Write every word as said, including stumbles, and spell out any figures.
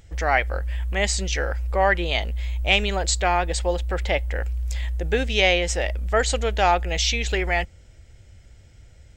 driver, messenger, guardian, ambulance dog, as well as protector. The Bouvier is a versatile dog and is usually around